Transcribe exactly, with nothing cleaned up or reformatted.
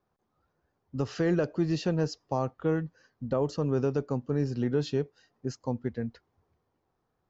The failed acquisition has sparked doubts on whether the company's leadership is competent.